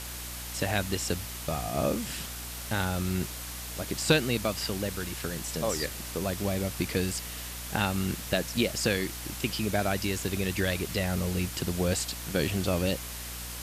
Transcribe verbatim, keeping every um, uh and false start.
to have this above. Um, like it's certainly above celebrity, for instance. Oh yeah, but like way above because um, that's yeah. So thinking about ideas that are going to drag it down or lead to the worst versions of it.